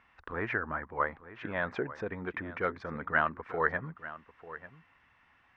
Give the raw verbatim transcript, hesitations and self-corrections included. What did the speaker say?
"Pleasure, my boy," she answered, setting the two jugs on the ground before him.